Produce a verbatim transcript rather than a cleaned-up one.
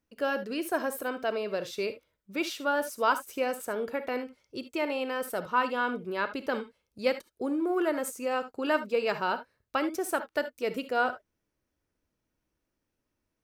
द्विसहस्रं तमे वर्षे विश्व स्वास्थ्य संघटन् इत्यनेन सभायां ज्ञापितं यत् उन्मूलनस्य कुलव्ययः पञ्चसप्तत्यधिक